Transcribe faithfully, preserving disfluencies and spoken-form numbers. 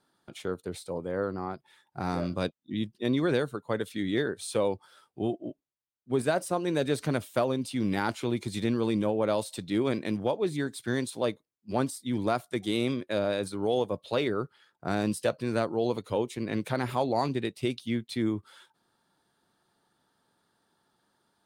Not sure if they're still there or not. Um, yeah. But you, and you were there for quite a few years. So w- was that something that just kind of fell into you naturally because you didn't really know what else to do? And, and what was your experience like once you left the game uh, as the role of a player uh, and stepped into that role of a coach? And, and kind of how long did it take you to